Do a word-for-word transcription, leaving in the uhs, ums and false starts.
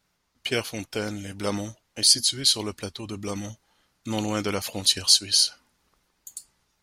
Pierrefontaine-lès-Blamont est située sur le plateau de Blamont, non loin de la frontière suisse.